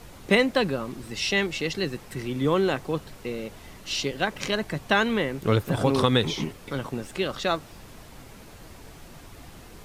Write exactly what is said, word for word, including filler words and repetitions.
פנטגרם זה שם שיש לאיזה טריליון להקות, אה, שרק חלק קטן מהם... או לפחות אנחנו, חמש. אנחנו נזכיר עכשיו,